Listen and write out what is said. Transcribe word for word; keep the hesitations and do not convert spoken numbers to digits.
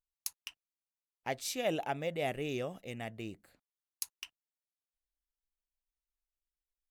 Achiel amede ariyo en adek.